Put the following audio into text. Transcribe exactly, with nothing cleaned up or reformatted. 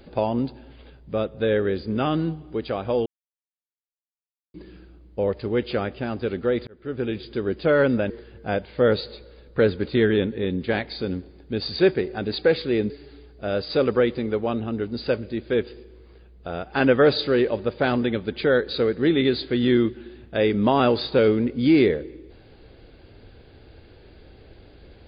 pond, but there is none which I hold, or to which I count it a greater privilege to return than at First Presbyterian in Jackson, Mississippi, and especially in uh, celebrating the one hundred seventy-fifth uh, anniversary of the founding of the church. So it really is for you a milestone year.